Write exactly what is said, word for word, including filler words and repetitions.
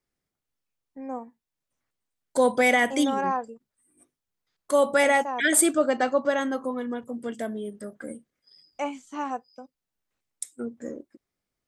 No, Cooperativo. ignorarlo. Cooperativo. Ah, Exacto, sí, porque está cooperando con el mal comportamiento. Ok. exacto. Ok.